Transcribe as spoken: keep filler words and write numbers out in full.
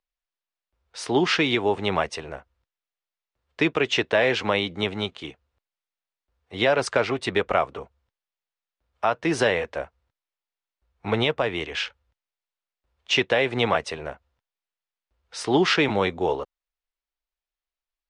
Слушай его внимательно. Ты прочитаешь мои дневники. Я расскажу тебе правду. А ты за это мне поверишь. Читай внимательно. Слушай мой голос.